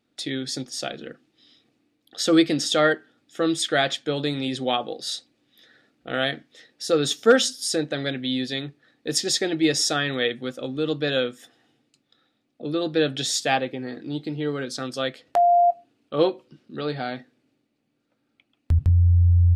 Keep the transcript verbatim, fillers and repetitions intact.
to Synthesizer. So we can start from scratch building these wobbles. Alright, so this first synth I'm going to be using, it's just going to be a sine wave with a little bit of a little bit of just static in it, and you can hear what it sounds like. Oh, really high.